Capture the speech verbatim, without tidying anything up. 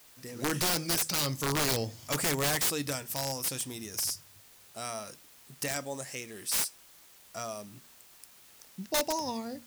Damn it. We're done this time for real. Okay, we're actually done. Follow all the social medias. Uh, dab on the haters. Um, bye-bye.